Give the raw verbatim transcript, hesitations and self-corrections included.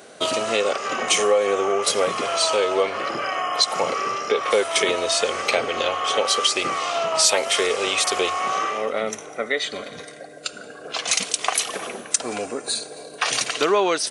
You can hear that drone of the watermaker, so um, there's quite a bit of purgatory in this um, cabin now. It's not such the sanctuary it used to be. Or um, navigation light. Oh, more books. The rowers